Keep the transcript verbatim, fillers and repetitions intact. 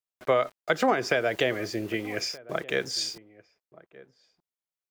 but I just want to say that game is ingenious. Like it's, like it's.